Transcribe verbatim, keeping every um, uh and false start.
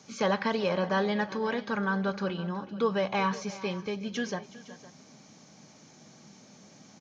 Inizia la carriera da allenatore tornando a Torino, dove è assistente di Giuseppe